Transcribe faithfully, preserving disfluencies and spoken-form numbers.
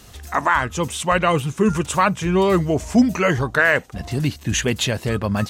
Aber als ob es zweitausendfünfundzwanzig nur irgendwo Funklöcher gäbe. Natürlich, du schwätzt ja selber manchmal